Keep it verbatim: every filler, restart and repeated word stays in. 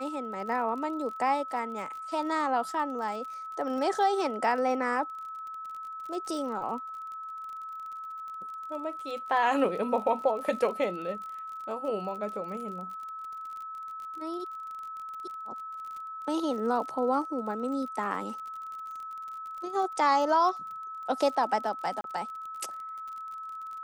เห็นไหมล่ะว่ามันอยู่ใกล้กันเนี่ย แค่หน้าเราขั้นไว้ แต่มันไม่เคยเห็นกันเลยนะ ไม่จริงเหรอ? ก็เมื่อกี้ตาหนูยังบอกว่ามองกระจกเห็นเลย แล้วหูมองกระจกไม่เห็นเหรอ? ไม่ ไม่เห็นหรอก เพราะว่าหูมันไม่มีตาไง ไม่เข้าใจเหรอ? โอเค ต่อไป ต่อไป ต่อไป